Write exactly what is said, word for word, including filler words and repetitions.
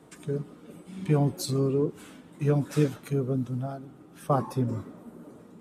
Peão Tesouro, ele teve que abandonar Fátima.